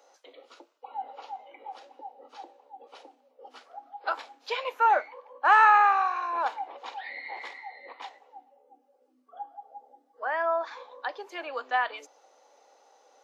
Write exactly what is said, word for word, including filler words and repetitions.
Oh, Jennifer! Ah! Well, I can tell you what that is.